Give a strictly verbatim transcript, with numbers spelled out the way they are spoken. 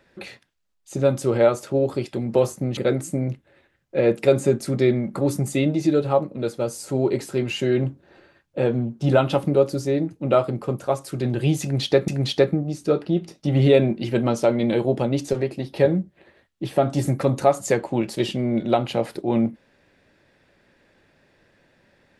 sind dann zuerst hoch Richtung Boston, Grenzen, äh, Grenze zu den großen Seen, die sie dort haben. Und das war so extrem schön, ähm, die Landschaften dort zu sehen und auch im Kontrast zu den riesigen Städten, Städten, die es dort gibt, die wir hier in, ich würde mal sagen, in Europa nicht so wirklich kennen. Ich fand diesen Kontrast sehr cool zwischen Landschaft und